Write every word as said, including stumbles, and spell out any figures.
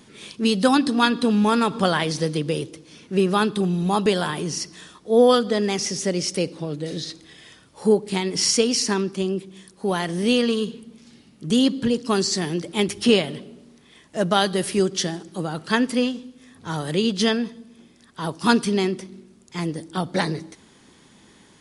We don't want to monopolize the debate. We want to mobilize all the necessary stakeholders who can say something, who are really deeply concerned and care about the future of our country, our region, our continent, and our planet.